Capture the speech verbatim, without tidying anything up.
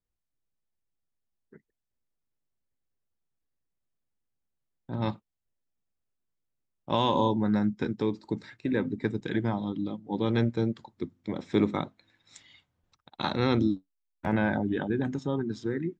اه اه اه ما انا انت انت قلت- كنت حكي لي قبل كده تقريبا على الموضوع ان انت انت كنت كنت مقفله فعلا. انا ال- انا اعدادي هندسه بالنسبه لي